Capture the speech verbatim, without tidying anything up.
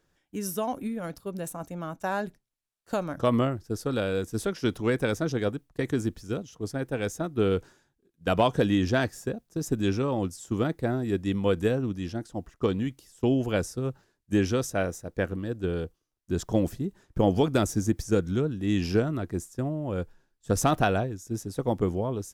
ils ont eu un trouble de santé mentale commun. Commun, c'est ça. La, c'est ça que je trouvais intéressant. J'ai regardé quelques épisodes. Je trouve ça intéressant de... D'abord que les gens acceptent. C'est déjà, on le dit souvent, quand il y a des modèles ou des gens qui sont plus connus qui s'ouvrent à ça, déjà, ça, ça permet de, de se confier. Puis on voit que dans ces épisodes-là, les jeunes en question... Euh, se sentent à l'aise. C'est ça qu'on peut voir. Là.